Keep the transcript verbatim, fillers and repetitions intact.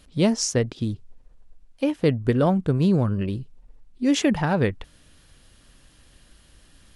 "Yes," said he. "If it belonged to me only, you should have it."